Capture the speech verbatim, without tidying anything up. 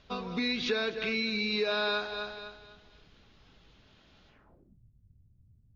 شقيا